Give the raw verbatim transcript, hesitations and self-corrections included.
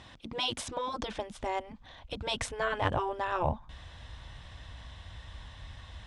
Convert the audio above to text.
It made small difference then, it makes none at all now.